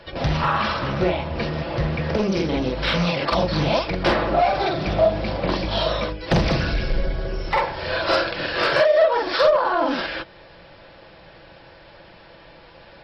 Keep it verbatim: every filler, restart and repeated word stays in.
아, 왜? 은진이 방해를 거부해?